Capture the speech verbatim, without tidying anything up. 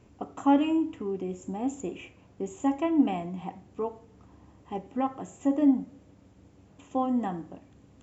According to this message, the second man had broke had blocked a certain phone number.